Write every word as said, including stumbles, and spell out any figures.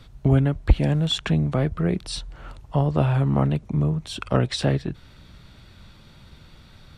When a piano string vibrates, all the harmonic modes are excited.